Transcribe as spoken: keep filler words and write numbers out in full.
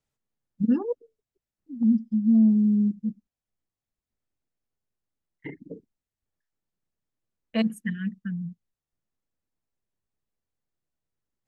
Mm. Exacto.